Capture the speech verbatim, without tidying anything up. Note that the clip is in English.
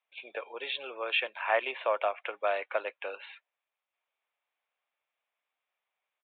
making the original version highly sought after by collectors.